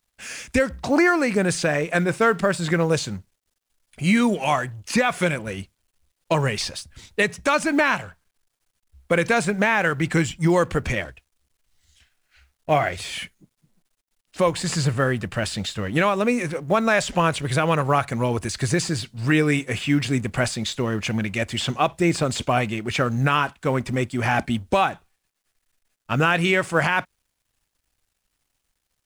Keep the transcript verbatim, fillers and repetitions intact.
They're clearly going to say, and the third person is going to listen, you are definitely a racist. It doesn't matter. But it doesn't matter because you're prepared. All right. Folks, this is a very depressing story. You know what? Let me, one last sponsor because I want to rock and roll with this because this is really a hugely depressing story, which I'm going to get to. Some updates on Spygate, which are not going to make you happy, but I'm not here for happy.